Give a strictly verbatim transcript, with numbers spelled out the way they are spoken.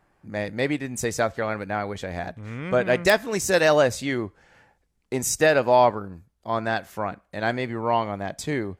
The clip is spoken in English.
maybe didn't say South Carolina, but now I wish I had. Mm-hmm. But I definitely said L S U instead of Auburn on that front, and I may be wrong on that too.